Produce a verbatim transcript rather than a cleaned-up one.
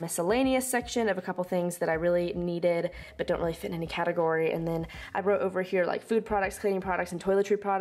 miscellaneous section of a couple things that I really needed but don't really fit in any category. And then I wrote over here like food products, cleaning products, and toiletry products.